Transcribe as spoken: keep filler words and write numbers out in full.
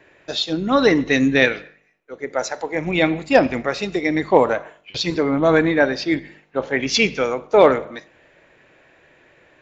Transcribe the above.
no de entender lo que pasa, porque es muy angustiante. Un paciente que mejora, yo siento que me va a venir a decir, lo felicito, doctor,